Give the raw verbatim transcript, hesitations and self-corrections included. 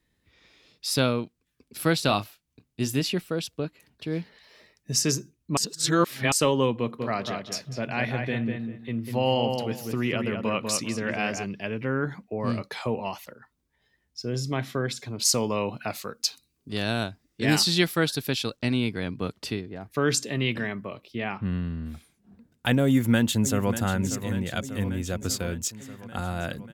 So, first off, is this your first book, Drew? This is my solo book project, but I have been involved with three other books, either as an editor or mm. a co-author. So this is my first kind of solo effort. Yeah. yeah. And this is your first official Enneagram book too, yeah? First Enneagram book, yeah. Hmm. I know you've mentioned several you've mentioned times several in the ep- in these episodes uh,